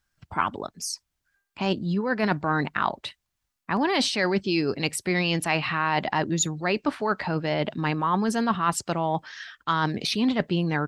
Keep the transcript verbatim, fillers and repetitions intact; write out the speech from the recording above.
problems. Okay. You are going to burn out. I want to share with you an experience I had. Uh, it was right before COVID. My mom was in the hospital. Um, she ended up being there